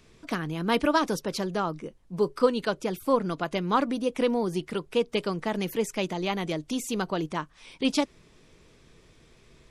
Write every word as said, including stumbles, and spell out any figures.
Cane, ha mai provato Special Dog? Bocconi cotti al forno, patè morbidi e cremosi, crocchette con carne fresca italiana di altissima qualità. Ricette